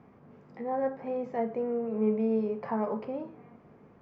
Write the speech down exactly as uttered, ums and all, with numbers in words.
Another place I think maybe karaoke